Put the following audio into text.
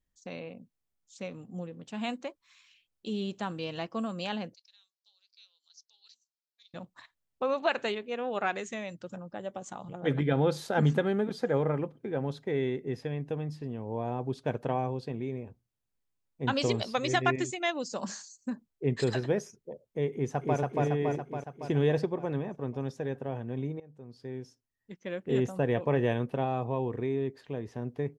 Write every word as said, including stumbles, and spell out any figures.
se, se murió mucha gente y también la economía, la gente que era pobre quedó más pobre. No, fue muy fuerte, yo quiero borrar ese evento que nunca haya pasado, la Pues verdad. digamos, a mí también me gustaría borrarlo porque digamos que ese evento me enseñó a buscar trabajos en línea. A mí sí, me- a mí esa parte Entonces, sí me gustó. entonces ¿ves? Eh, esa Esa parte, parte, esa parte, si no hubiera sido por pandemia, de pronto no estaría trabajando en línea, entonces Yo creo que yo eh, estaría por tampoco. allá en un trabajo aburrido, esclavizante.